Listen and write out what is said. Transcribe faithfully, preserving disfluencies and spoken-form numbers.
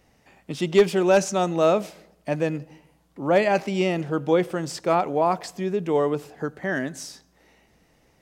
And she gives her lesson on love, and then right at the end, her boyfriend Scott walks through the door with her parents,